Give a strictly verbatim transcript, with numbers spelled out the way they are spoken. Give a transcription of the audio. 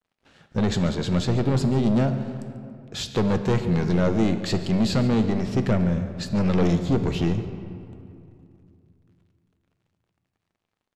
Δεν έχει σημασία. Σημασία έχει ότι είμαστε μια γενιά στο μετέχμιο. Δηλαδή, ξεκινήσαμε, γεννηθήκαμε στην αναλογική εποχή.